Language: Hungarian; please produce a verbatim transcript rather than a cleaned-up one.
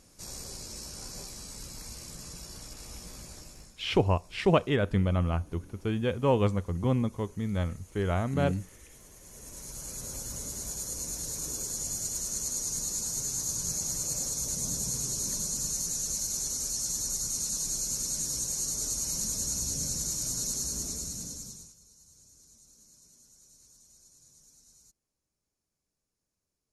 Soha, soha életünkben nem láttuk. Tehát, hogy ugye dolgoznak ott gondnokok, mindenféle ember. Mm.